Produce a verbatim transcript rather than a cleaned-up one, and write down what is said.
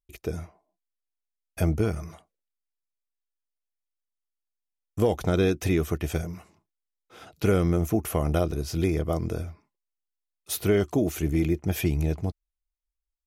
En bön. Vaknade tre fyrtiofem. Drömmen fortfarande alldeles levande. Strök ofrivilligt med fingret mot